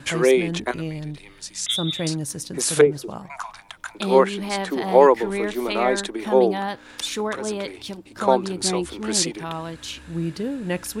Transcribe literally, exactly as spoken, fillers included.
placement and some training assistance for them as well. And you have too horrible a career for human fair eyes to behold. Coming up shortly at Columbia Green Community College. We do, next week.